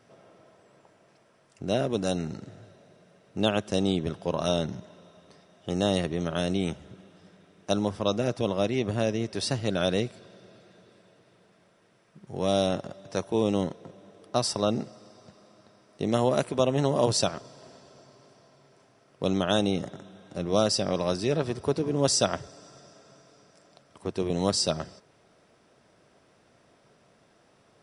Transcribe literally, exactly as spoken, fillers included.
لا بد أن نعتني بالقرآن عناية بمعانيه. المفردات والغريب هذه تسهل عليك وتكون أصلا لما هو أكبر منه وأوسع، والمعاني الواسعة والغزيرة في الكتب الموسعة الكتب الموسعة